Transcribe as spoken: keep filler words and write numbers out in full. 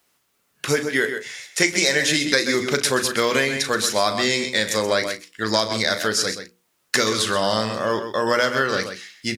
put your take the energy that you would put towards building, towards lobbying, and if the, like your lobbying efforts like goes wrong or or whatever, like you